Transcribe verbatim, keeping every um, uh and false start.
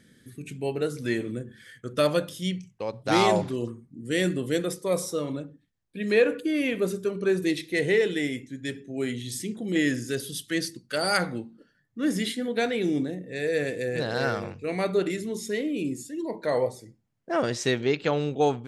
do futebol brasileiro, né? Eu tava aqui Total. vendo, vendo, vendo a situação, né? Primeiro que você tem um presidente que é reeleito e depois de cinco meses é suspenso do cargo, não existe em lugar nenhum, né? É, é, é, Não. é um amadorismo sem, sem local, assim. Não, e você vê que é um governo